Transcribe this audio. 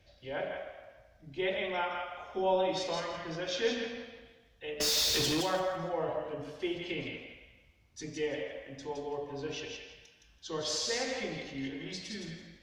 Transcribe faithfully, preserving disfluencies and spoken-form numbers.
Yeah, getting that quality starting position, it's, it's worth more than faking to get into a lower position. So our second cue, and these two